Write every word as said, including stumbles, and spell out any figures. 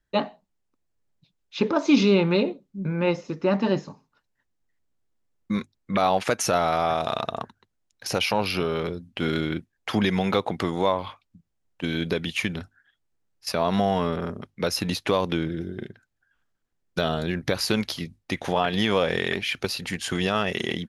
Bien, je sais pas si j'ai aimé, mais c'était intéressant. Mm. Bah, en fait, ça, ça change euh, de tous les mangas qu'on peut voir de d'habitude. C'est vraiment, euh, bah, c'est l'histoire de d'un- d'une personne qui découvre un livre et je sais pas si tu te souviens et il